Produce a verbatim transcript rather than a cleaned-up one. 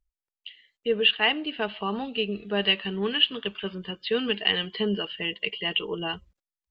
Wir beschreiben die Verformung gegenüber der kanonischen Repräsentation mit einem Tensorfeld, erklärte Ulla.